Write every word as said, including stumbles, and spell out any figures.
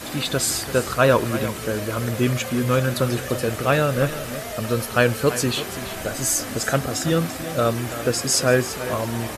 nicht, dass der Dreier unbedingt fällt. Wir haben in dem Spiel neunundzwanzig Prozent Dreier, ne? Haben sonst dreiundvierzig. Das ist, das kann passieren. Ähm, das ist halt, ähm,